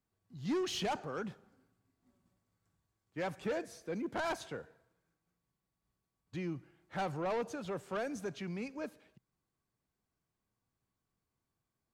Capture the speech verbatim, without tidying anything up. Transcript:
You shepherd. Do you have kids? Then you pastor. Do you have relatives or friends that you meet with?